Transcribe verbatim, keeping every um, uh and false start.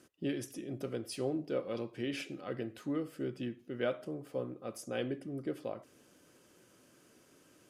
Hier ist die Intervention der Europäischen Agentur für die Bewertung von Arzneimitteln gefragt.